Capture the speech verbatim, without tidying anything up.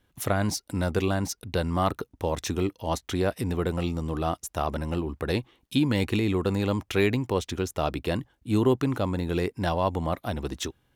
France, Netherlands, Denmark, Portugal, Austria എന്നിവിടങ്ങളിൽ നിന്നുള്ള സ്ഥാപനങ്ങൾ ഉൾപ്പെടെ ഈ മേഖലയിലുടനീളം ട്രേഡിംഗ് പോസ്റ്റുകൾ സ്ഥാപിക്കാൻ യൂറോപ്യൻ കമ്പനികളെ നവാബുമാർ അനുവദിച്ചു.